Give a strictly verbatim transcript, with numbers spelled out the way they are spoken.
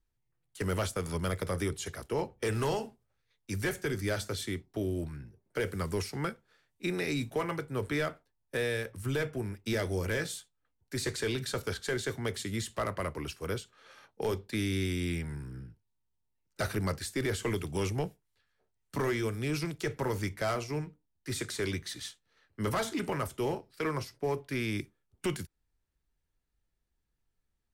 και με βάση τα δεδομένα κατά δύο τοις εκατό, ενώ η δεύτερη διάσταση που πρέπει να δώσουμε είναι η εικόνα με την οποία ε, βλέπουν οι αγορές τις εξελίξεις αυτές. Ξέρεις, έχουμε εξηγήσει πάρα πάρα πολλές φορές ότι τα χρηματιστήρια σε όλο τον κόσμο προϊονίζουν και προδικάζουν τις εξελίξεις. Με βάση λοιπόν αυτό θέλω να σου πω ότι τούτη